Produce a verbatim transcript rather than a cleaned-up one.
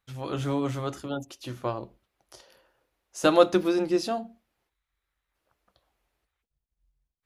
Je vois, je vois- je vois très bien de qui tu parles. C'est à moi de te poser une question?